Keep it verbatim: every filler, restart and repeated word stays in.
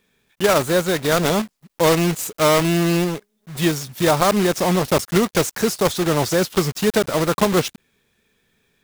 Ja, sehr, sehr gerne. Und ähm, wir, wir haben jetzt auch noch das Glück, dass Christoph sogar noch selbst präsentiert hat, aber da kommen wir später